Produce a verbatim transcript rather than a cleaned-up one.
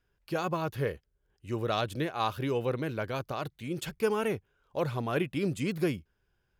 کیا بات ہے! یوراج نے آخری اوور میں لگاتار تین چھکے مارے اور ہماری ٹیم جیت گئی۔